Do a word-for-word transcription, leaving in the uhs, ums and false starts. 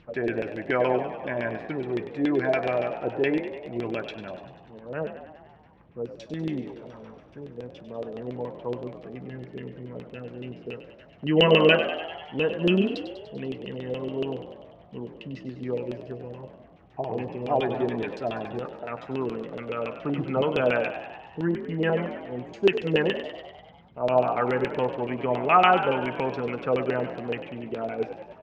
update as we go, and as soon as we do have a, a date, we'll let you know. All right. Let's see. Uh, I think that's about it. Any more closing statements, anything like that? So you want to let let loose? Any any other little little pieces you always give off? Always, always giving you time. Yep, absolutely. And uh, please know that at three P M in six minutes, uh, our Reddit post will be going live, but we'll be posting on the Telegram, so make sure you guys